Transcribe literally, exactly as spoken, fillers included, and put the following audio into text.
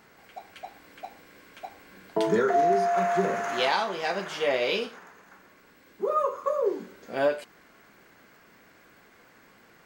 There is a J. Yeah, we have a J. Woohoo! Okay.